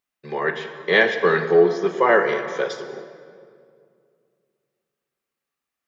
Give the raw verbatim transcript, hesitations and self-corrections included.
In March, Ashburn holds the Fire Ant Festival.